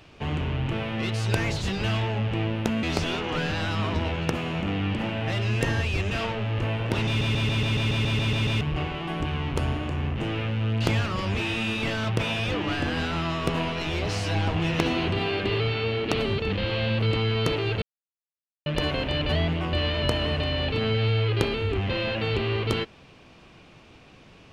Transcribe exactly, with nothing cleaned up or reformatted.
It's nice to know he's around, and now you know when you count on me, I'll be around. Yes, I will.